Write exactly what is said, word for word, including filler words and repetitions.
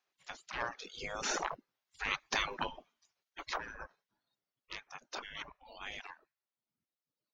The third youth, Fat Dumbo, occur at the time later.